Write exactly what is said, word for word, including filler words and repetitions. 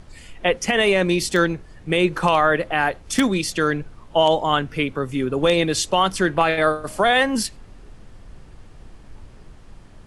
at ten a.m. Eastern, main card at two Eastern, all on pay-per-view. The weigh-in is sponsored by our friends